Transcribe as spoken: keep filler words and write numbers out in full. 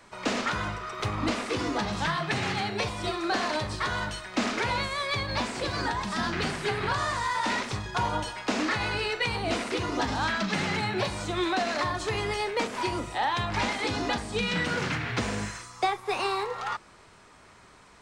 That's the end.